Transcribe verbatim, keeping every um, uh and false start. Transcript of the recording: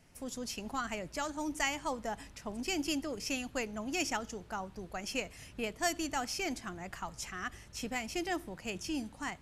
复苏情况还有交通灾后的重建进度，县议会农业小组高度关切，也特地到现场来考察，期盼县政府可以尽快